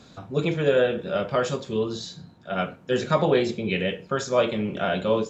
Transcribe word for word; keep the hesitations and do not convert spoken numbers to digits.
Looking for the uh, partial tools, uh, there's a couple ways you can get it. First of all, you can uh, go